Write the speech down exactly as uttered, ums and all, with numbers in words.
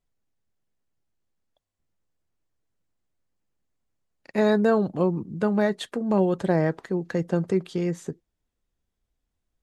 É, não, eu- não é tipo uma outra época. O Caetano tem o quê?